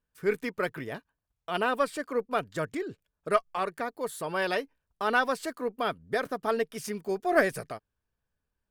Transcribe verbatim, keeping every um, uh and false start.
फिर्ती प्रक्रिया अनावश्यक रूपमा जटिल र अर्काको समयलाई अनावश्यक रूपमा व्यर्थ फाल्ने किसिमको पो रहेछ त।